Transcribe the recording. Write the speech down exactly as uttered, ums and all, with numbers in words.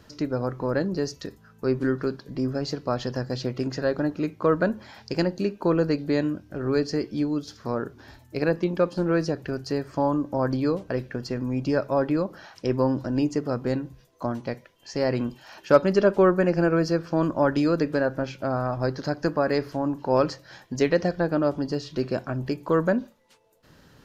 ব্যবহার করেন জাস্ট ওই ব্লুটুথ ডিভাইসের পাশে থাকা সেটিংসের আইকনে ক্লিক করবেন। এখানে ক্লিক করলে দেখবেন রয়েছে ইউজ ফর, এখানে তিনটা অপশন রয়েছে, একটি হচ্ছে ফোন অডিও, আরেকটি হচ্ছে মিডিয়া অডিও এবং নিচে পাবেন কন্ট্যাক্ট শেয়ারিং। সো আপনি যেটা করবেন এখানে রয়েছে ফোন অডিও, দেখবেন আপনার হয়তো থাকতে পারে ফোন কলস, যেটা থাক না কেন আপনি জাস্ট এটিকে আনটিক করবেন।